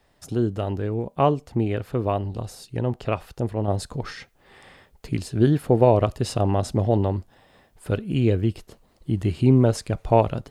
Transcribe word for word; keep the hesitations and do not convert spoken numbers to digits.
lidande och allt mer förvandlas genom kraften från hans kors, tills vi får vara tillsammans med honom för evigt i det himmelska paradis.